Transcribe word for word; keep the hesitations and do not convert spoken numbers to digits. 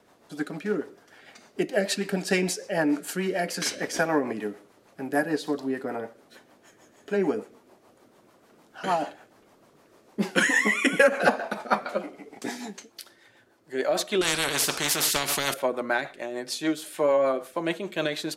to the computer. It actually contains an three-axis accelerometer, and that is what we are gonna play with. Hard. Okay, Oscillator is a piece of software for the Mac, and it's used for for making connections